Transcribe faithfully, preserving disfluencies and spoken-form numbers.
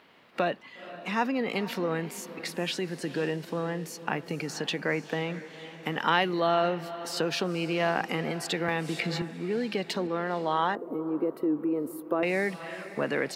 But having an influence, especially if it's a good influence, I think is such a great thing. And I love social media and Instagram because you really get to learn a lot and you get to be inspired, whether it's